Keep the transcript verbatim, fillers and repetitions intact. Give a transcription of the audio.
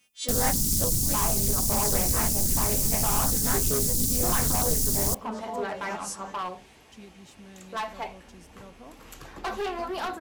Direct supply of all when I can try it fast. Not choosing new alcohol compared to like buying alcohol. Life hack. Okay, moving on to